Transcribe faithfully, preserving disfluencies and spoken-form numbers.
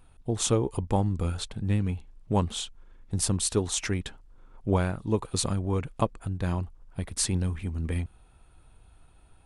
Also a bomb burst near me, once, in some still street, where, look as I would up and down, I could see no human being.